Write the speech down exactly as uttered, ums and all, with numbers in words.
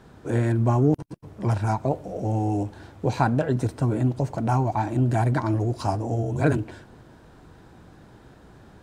baabuur la raaco oo waxaa dhici jirtaba in qofka dhaawaca in gaari gacan lagu qaado oo gaarigan